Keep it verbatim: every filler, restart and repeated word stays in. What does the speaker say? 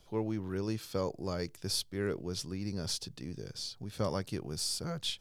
where we really felt like the Spirit was leading us to do this. We felt like it was such